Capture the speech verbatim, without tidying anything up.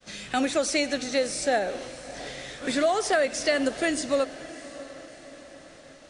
And we shall see that it is so. We shall also extend the principle of